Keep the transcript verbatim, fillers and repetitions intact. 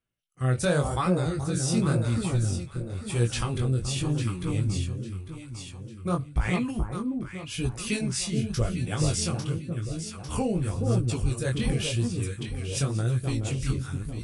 而在华南和西南地区呢，却常常的秋里绵绵。那白露是天气转凉的象征，候鸟呢就会在这个时节向南飞去避寒。